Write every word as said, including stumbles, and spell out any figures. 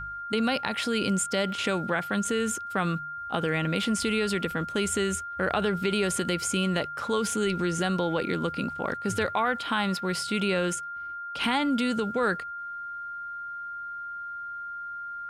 They might actually instead show references from other animation studios or different places or other videos that they've seen that closely resemble what you're looking for. Because there are times where studios can do the work